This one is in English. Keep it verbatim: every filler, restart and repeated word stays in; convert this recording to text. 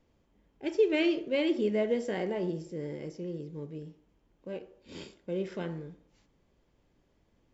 actually very very hilarious I like his actually his movie quite very fun